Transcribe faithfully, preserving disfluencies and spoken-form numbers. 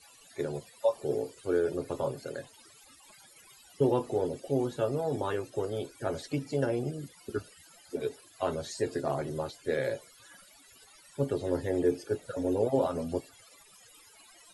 けども、小学校、それのパターンですよね。小学校の校舎の真横に、あの、敷地内に、あの、施設がありまして、もっとその辺で作ったものを、あの、も